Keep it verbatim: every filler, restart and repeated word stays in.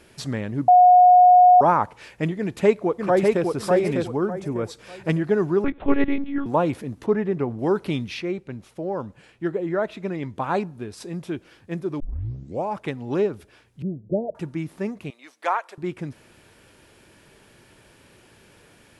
man who rock, and you're going to take what Christ take has what to Christ say in His Word Christ to us, and you're going to really put it into your life and put it into working shape and form. You're, you're actually going to imbibe this into, into the walk and live. You've got to be thinking. You've got to be con-